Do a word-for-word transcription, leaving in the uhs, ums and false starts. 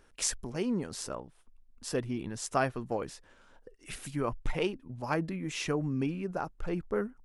"Explain yourself," said he in a stifled voice. "If you are paid, why do you show me that paper?"